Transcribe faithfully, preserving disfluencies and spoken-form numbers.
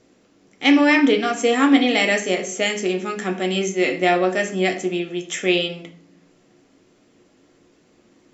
M O M did not say how many letters it had sent to inform companies that their workers needed to be retrained